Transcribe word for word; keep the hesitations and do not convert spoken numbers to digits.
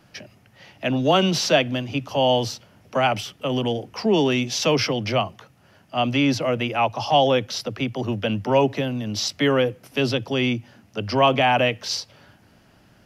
And one segment he calls, perhaps a little cruelly, social junk. Um, these are the alcoholics, the people who've been broken in spirit, physically, the drug addicts.